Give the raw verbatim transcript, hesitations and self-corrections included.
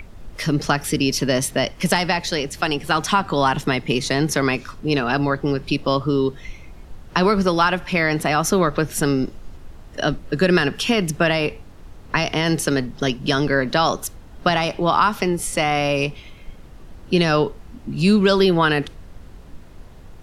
complexity to this that, because I've actually, it's funny because I'll talk to a lot of my patients or my, you know, I'm working with people who, I work with a lot of parents. I also work with some, a, a good amount of kids, but I, I, and some like younger adults, but I will often say, you know, you really want to